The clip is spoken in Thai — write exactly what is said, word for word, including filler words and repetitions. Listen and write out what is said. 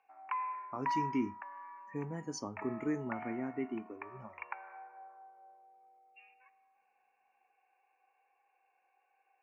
เอาจริงดิเธอน่าจะสอนคุณเรื่องมารยาทได้ดีกว่านี้หน่อย